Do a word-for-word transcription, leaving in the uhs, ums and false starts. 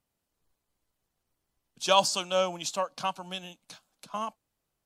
But you also know when you start complimenting, comp,